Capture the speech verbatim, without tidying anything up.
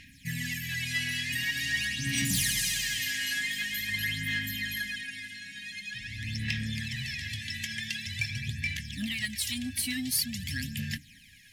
오늘은 쥔 듀언스입니다.